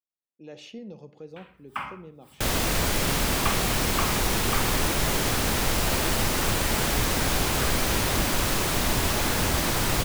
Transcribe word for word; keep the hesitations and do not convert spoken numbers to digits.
La Chine représente le premier marché.